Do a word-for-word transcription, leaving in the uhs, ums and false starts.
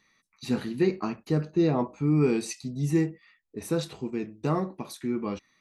j'arrivais à capter un peu, heu, ce qu'il disait et ça, je trouvais dingue parce que, bah